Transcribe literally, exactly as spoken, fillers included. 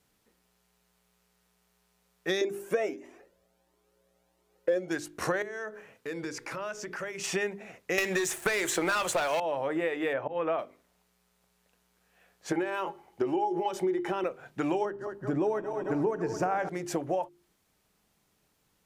in faith, in this prayer, in this consecration, in this faith. So now it's like, oh, yeah, yeah, hold up. So now the Lord wants me to kind of, the Lord, the Lord, the Lord desires me to walk